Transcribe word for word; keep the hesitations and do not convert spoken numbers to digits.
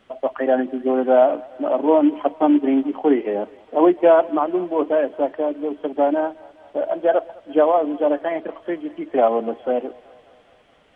فقيران الجولة الرون حتى مدرين خويه أو كا معلوم بوتا ساكاد لو سردانا الجرق جواز جرى كان تقصير جديد ولا صار